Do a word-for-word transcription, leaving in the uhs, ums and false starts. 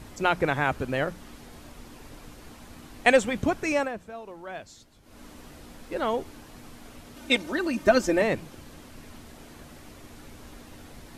It's not going to happen there. And as we put the N F L to rest, you know, it really doesn't end.